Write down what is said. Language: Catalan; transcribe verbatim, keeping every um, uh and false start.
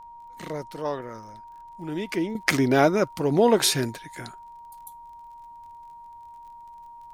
Retrògrada, una mica inclinada però molt excèntrica.